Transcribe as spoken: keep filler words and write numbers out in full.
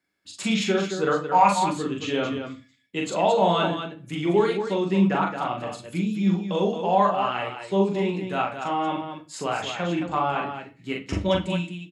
T-shirts that are awesome for the gym. It's all on Vuori Clothing dot com. That's V U O R I Clothing dot com slash HeliPod. Get twenty